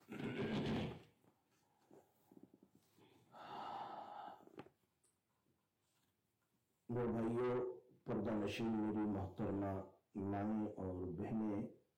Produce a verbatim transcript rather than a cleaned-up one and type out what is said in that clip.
वो भाइयों, पर्दा नशीन मेरी मोहतरमा माएँ और बहनें,